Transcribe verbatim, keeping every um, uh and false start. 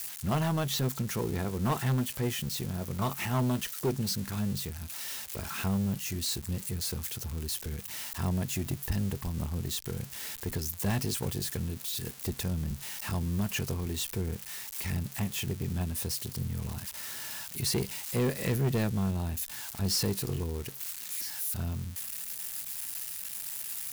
Not how much self-control you have, or not how much patience you have, or not how much goodness and kindness you have, but how much you submit yourself to the Holy Spirit, how much you depend upon the Holy Spirit, because that is what is going to d- determine how much of the Holy Spirit can actually be manifested in your life. You see, every day of my life, I say to the Lord, um,